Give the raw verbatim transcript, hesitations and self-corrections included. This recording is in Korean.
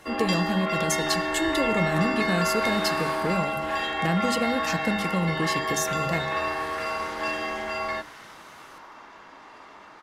때 영향을 받아서 집중적으로 많은 비가 쏟아지겠고요. 남부지방은 가끔 비가 오는 곳이 있겠습니다.